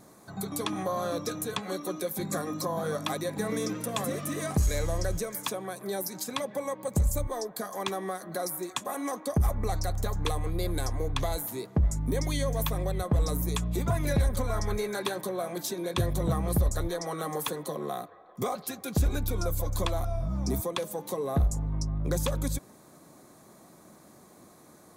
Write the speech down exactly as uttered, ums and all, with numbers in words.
Kutumoyo, tete mwe kote fikankoyo Adia diamin toyo Lelonga jump chama nyazi Chilopo lopo tasaba uka ona magazi Banoko abla katabla munina mubazi Nemu yo wasangwa na balazi Hibange liankola munina liankola Muchine liankola musoka ndemona mufenkola Bati tu chili tule fokola Nifole fokola Ngashaku